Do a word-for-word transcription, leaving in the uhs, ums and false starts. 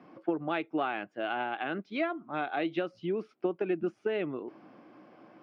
for my client. Uh, and yeah, I, I just use totally the same.